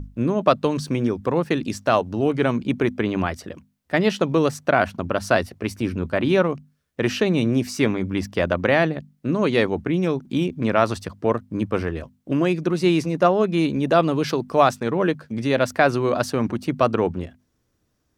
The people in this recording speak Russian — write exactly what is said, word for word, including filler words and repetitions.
но потом сменил профиль и стал блогером и предпринимателем. Конечно, было страшно бросать престижную карьеру, решение не все мои близкие одобряли, но я его принял и ни разу с тех пор не пожалел. У моих друзей из нетологии недавно вышел классный ролик, где я рассказываю о своем пути подробнее.